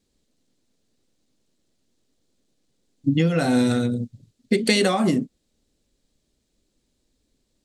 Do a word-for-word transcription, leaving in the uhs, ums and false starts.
Như là cái cây đó thì